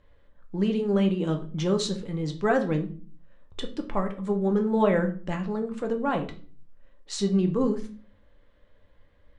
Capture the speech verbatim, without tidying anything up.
leading lady of Joseph and His Brethren, took the part of a woman lawyer battling for the right. Sidney Booth